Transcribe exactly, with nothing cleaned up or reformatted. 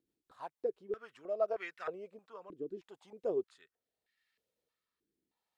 খাটটা কিভাবে জোড়া লাগাবে তা নিয়ে কিন্তু আমার যথেষ্ট চিন্তা হচ্ছে।